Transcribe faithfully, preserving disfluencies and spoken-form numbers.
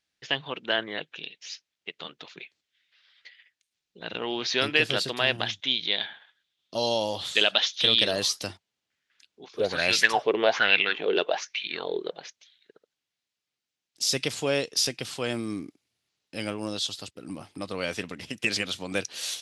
está en Jordania, que es, qué tonto fui. La revolución de la toma de Bastilla. Oh, de la Bastilla. Creo que era esta. Uf, creo que era no esta. Tengo forma de saberlo yo, la Bastilla, la Bastilla. Sé que fue, sé que fue en, en alguno de esos dos, no te lo voy a decir porque tienes que responder.